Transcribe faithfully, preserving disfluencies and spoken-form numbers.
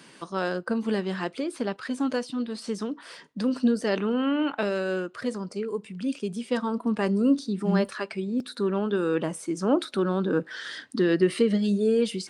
Alors, heu, comme vous l'avez rappelé, c'est la présentation de saison. Donc nous allons, heu, présenter au public les différentes compagnies qui vont Mmh. être accueillies tout au long de la saison, tout au long de de de février jusqu